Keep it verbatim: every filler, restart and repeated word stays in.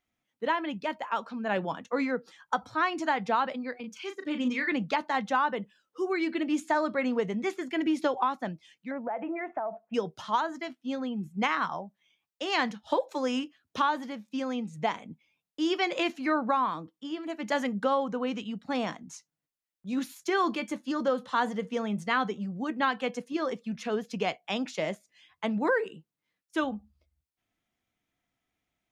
that I'm going to get the outcome that I want, or you're applying to that job and you're anticipating that you're going to get that job and who are you going to be celebrating with? And this is going to be so awesome. You're letting yourself feel positive feelings now and hopefully positive feelings then. Even if you're wrong, even if it doesn't go the way that you planned, you still get to feel those positive feelings now that you would not get to feel if you chose to get anxious and worry. So